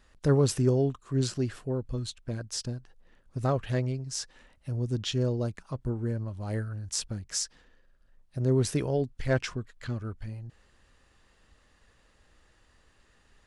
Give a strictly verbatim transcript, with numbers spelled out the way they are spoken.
There was the old grisly four-post bedstead, without hangings, and with a jail-like upper rim of iron and spikes. And there was the old patchwork counterpane.